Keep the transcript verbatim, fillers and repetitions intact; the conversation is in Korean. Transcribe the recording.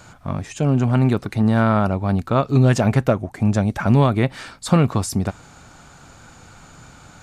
어, 휴전을 좀 하는 게 어떻겠냐라고 하니까 응하지 않겠다고 굉장히 단호하게 선을 그었습니다.